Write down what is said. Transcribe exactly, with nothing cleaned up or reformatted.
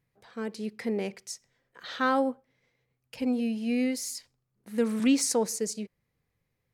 How do you connect? How can you use the resources you